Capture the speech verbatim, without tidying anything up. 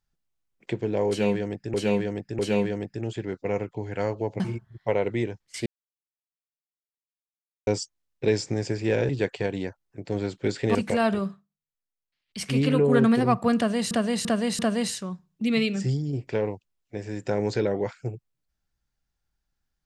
que pues la olla Sí, obviamente, olla obviamente, olla sí, obviamente nos sirve para recoger agua para, y para hervir. Sí, las tres necesidades y ya quedaría. Entonces, pues sí, generar carne. claro. Es que qué Y lo locura, no me otro, daba cuenta de esta, de esta, de esta, de eso. Dime, dime. sí, claro, necesitábamos el agua.